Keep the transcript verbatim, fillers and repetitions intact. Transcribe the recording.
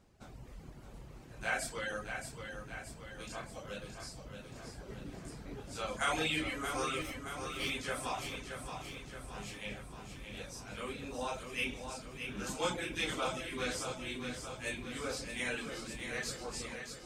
And that's where, that's where, that's where we talk about rhythms. So, how many of you have heard of Katie Jeff Fox? Raise your hand. Yes, I know you a lot of eight. There's one good thing about the U S and U S and Canada is the exports and exports.